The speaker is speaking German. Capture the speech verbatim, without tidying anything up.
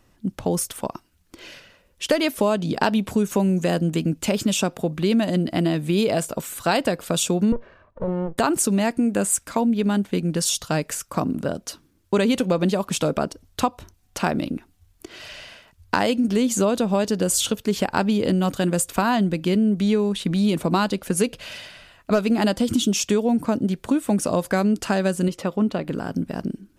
einen Post vor. Stell dir vor, die Abi-Prüfungen werden wegen technischer Probleme in N R W erst auf Freitag verschoben, um dann zu merken, dass kaum jemand wegen des Streiks kommen wird. Oder hier drüber bin ich auch gestolpert. Top Timing. Eigentlich sollte heute das schriftliche Abi in Nordrhein-Westfalen beginnen, Bio, Chemie, Informatik, Physik. Aber wegen einer technischen Störung konnten die Prüfungsaufgaben teilweise nicht heruntergeladen werden.